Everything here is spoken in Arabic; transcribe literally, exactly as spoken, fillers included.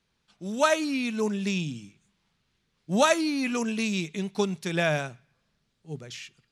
ويل لي ويل لي إن كنت لا أبشر.